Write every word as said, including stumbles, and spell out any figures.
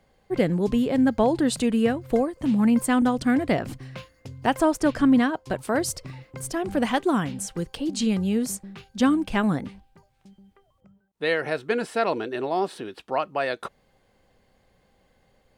Jordan will be in the Boulder studio for the Morning Sound Alternative. That's all still coming up, but first, it's time for the headlines with K G N U's John Kellen. There has been a settlement in lawsuits brought by a